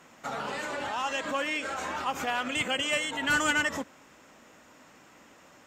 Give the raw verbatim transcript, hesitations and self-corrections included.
आ देखो जी आ फैमिली खड़ी है जी जिन्होंने इन्होंने